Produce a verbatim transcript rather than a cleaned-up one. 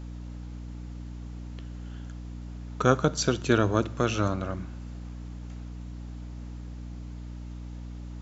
Как отсортировать по жанрам?